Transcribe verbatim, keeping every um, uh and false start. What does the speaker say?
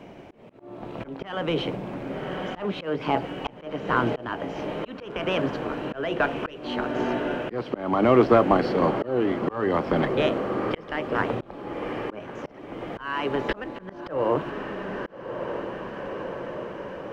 From television. Some shows have better sound than others. You take that M squad. Well, they got great shots. Yes, ma'am. I noticed that myself. Very, very authentic. Yeah, just like life. Well, sir, I was coming from the store.